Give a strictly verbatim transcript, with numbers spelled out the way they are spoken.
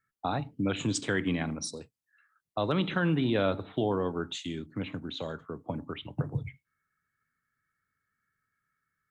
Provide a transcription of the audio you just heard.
Aye. Motion is carried unanimously. Uh, let me turn the, uh, the floor over to Commissioner Broussard for a point of personal privilege.